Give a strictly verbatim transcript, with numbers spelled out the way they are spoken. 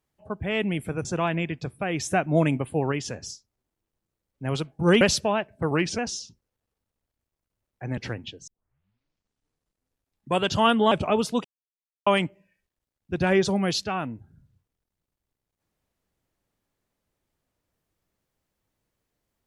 prepared me for this that I needed to face that morning before recess. And there was a brief respite for recess and their trenches. By the time left, I was looking, going, the day is almost done.